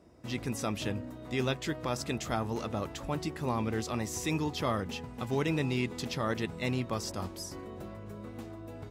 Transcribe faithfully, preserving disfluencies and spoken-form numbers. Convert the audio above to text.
Energy consumption, the electric bus can travel about twenty kilometers on a single charge, avoiding the need to charge at any bus stops.